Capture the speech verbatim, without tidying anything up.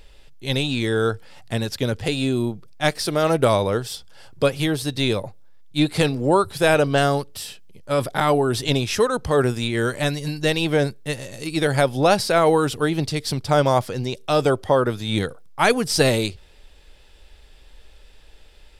in a year, and it's going to pay you X amount of dollars. But here's the deal. You can work that amount of hours in a shorter part of the year, and then even either have less hours or even take some time off in the other part of the year. I would say